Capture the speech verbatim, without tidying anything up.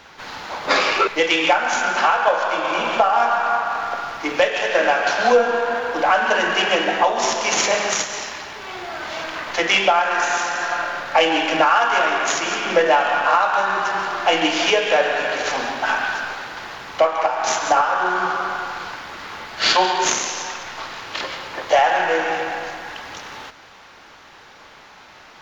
der den ganzen Tag auf dem Weg war, dem Wetter, der Natur und anderen Dingen ausgesetzt, für den war es eine Gnade, ein Segen, wenn er am Abend eine Herberge gefunden hat. Dort gab es Nahrung, Schutz, Wärme,